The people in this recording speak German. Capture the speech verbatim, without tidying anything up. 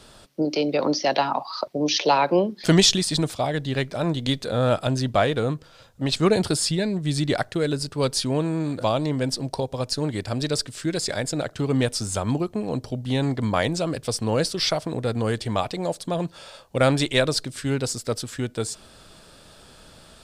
mit denen wir uns ja da auch umschlagen. Für mich schließt sich eine Frage direkt an, die geht äh, an Sie beide. Mich würde interessieren, wie Sie die aktuelle Situation wahrnehmen, wenn es um Kooperation geht. Haben Sie das Gefühl, dass die einzelnen Akteure mehr zusammenrücken und probieren, gemeinsam etwas Neues zu schaffen oder neue Thematiken aufzumachen? Oder haben Sie eher das Gefühl, dass es dazu führt, dass